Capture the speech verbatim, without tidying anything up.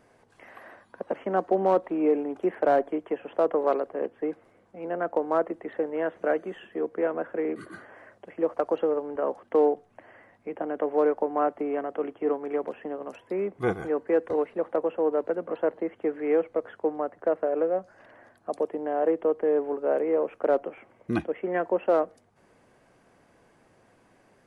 Καταρχήν να πούμε ότι η ελληνική Θράκη, και σωστά το βάλατε έτσι, είναι ένα κομμάτι της ενιαίας Θράκης, η οποία μέχρι το χίλια οκτακόσια εβδομήντα οκτώ ήταν το βόρειο κομμάτι, η Ανατολική Ρωμυλία όπως είναι γνωστή, Βέβαια. η οποία το χίλια οκτακόσια ογδόντα πέντε προσαρτήθηκε βιαίως, πραξικοπηματικά θα έλεγα, από την νεαρή τότε Βουλγαρία ως κράτος. Ναι. Το χίλια εννιακόσια